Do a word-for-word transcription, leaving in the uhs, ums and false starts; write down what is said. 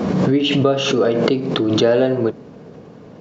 Which bus should I take to Jalan Mendaki?